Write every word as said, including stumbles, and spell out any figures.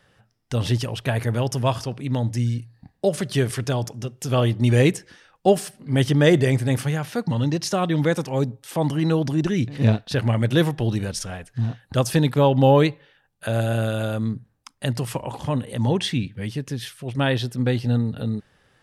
dan zit je als kijker wel te wachten op iemand die of het je vertelt dat, terwijl je het niet weet, of met je meedenkt en denkt van ja, fuck man, in dit stadion werd het ooit van drie nul, drie drie. Ja. Zeg maar, met Liverpool die wedstrijd. Ja. Dat vind ik wel mooi. Um, en toch ook gewoon emotie, weet je. Het is, volgens mij is het een beetje een, een